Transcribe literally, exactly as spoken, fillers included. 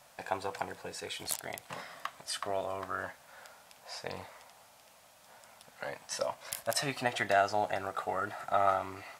that comes up on your PlayStation screen. Let's scroll over, see. Right, so that's how you connect your Dazzle and record. Um,